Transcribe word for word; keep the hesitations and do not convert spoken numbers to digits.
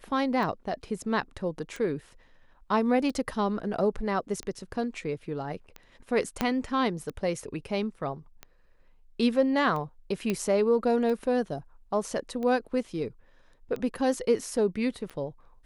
find out that his map told the truth, I'm ready to come and open out this bit of country, if you like, for it's ten times the place that we came from. Even now, if you say we'll go no further, I'll set to work with you, but because it's so beautiful,